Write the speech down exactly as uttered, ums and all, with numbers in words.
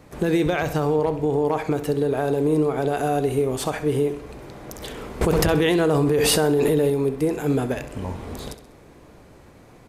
الذي بعثه ربه رحمة للعالمين وعلى آله وصحبه والتابعين لهم بإحسان إلى يوم الدين، أما بعد.